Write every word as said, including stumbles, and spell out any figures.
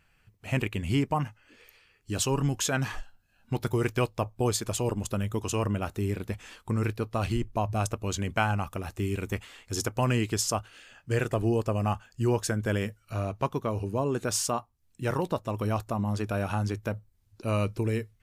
Henrikin hiipan ja sormuksen, mutta kun yritti ottaa pois sitä sormusta, niin koko sormi lähti irti. Kun yritti ottaa hiippaa päästä pois, niin päänahka lähti irti. Ja sitten paniikissa, verta vuotavana, juoksenteli äh, pakkokauhun vallitessa, ja rotat alkoi jahtaamaan sitä, ja hän sitten äh, tuli